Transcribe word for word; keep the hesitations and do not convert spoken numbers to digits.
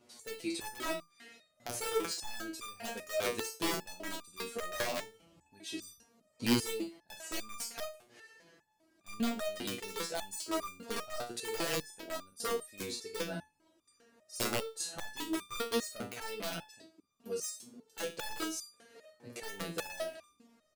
stay teacher room. I thought it was time to have a go at this thing that I wanted to do for a while, which is using a thermos cup. And not one that you can just unscrew and pull apart the two layers, but one that's all fused together. So what I did was put this from Kmart. It was eight dollars. It came with a